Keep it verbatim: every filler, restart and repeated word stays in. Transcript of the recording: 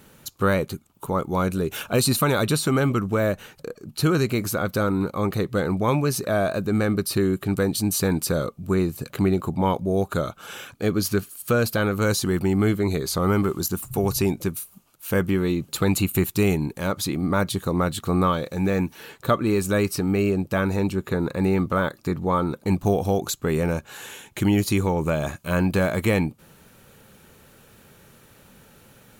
spread quite widely. It's just funny, I just remembered where two of the gigs that I've done on Cape Breton, one was uh, at the Member two Convention Centre with a comedian called Mark Walker. It was the first anniversary of me moving here, so I remember it was the fourteenth of February twenty fifteen, absolutely magical, magical night. And then a couple of years later, me and Dan Hendricken and Ian Black did one in Port Hawkesbury in a community hall there. And uh, again,